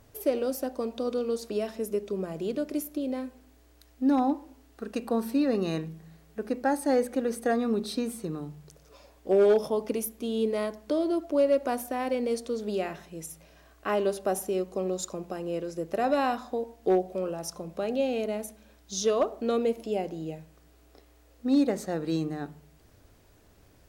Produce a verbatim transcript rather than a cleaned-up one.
¿Celosa con todos los viajes de tu marido, Cristina? No, porque confío en él. Lo que pasa es que lo extraño muchísimo. Ojo, Cristina, todo puede pasar en estos viajes. Hay los paseos con los compañeros de trabajo o con las compañeras. Yo no me fiaría. Mira, Sabrina.